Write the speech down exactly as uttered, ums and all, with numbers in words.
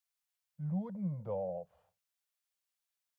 Ludendorff